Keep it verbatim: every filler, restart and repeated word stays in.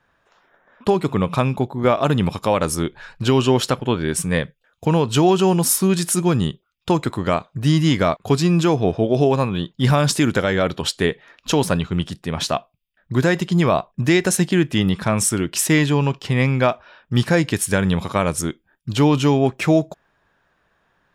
当局の勧告があるにもかかわらず上場したことでですね、この上場の数日後に当局が ディーディー が個人情報保護法などに違反している疑いがあるとして調査に踏み切っていました。具体的にはデータセキュリティに関する規制上の懸念が未解決であるにもかかわらず上場を強行